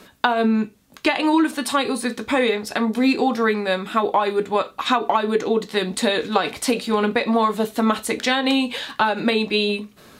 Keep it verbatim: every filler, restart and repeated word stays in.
um, getting all of the titles of the poems and reordering them how I would how I would order them to like take you on a bit more of a thematic journey. Um, maybe